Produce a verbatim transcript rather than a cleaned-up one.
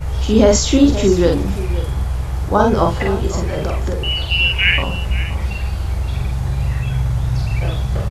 She has three children, one of whom is an adopted.